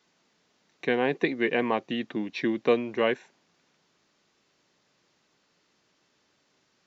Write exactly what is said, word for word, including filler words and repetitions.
Can I Take The M R T to Chiltern Drive